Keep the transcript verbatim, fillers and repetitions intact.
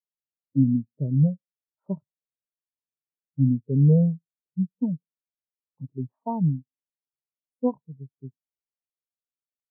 on est tellement forte, on est tellement puissante. Quand les femmes sortent de ce